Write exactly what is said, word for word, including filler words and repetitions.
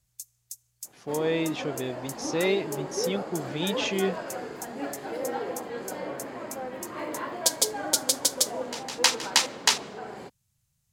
Foi, deixa eu ver, vinte e seis, vinte e cinco, vinte...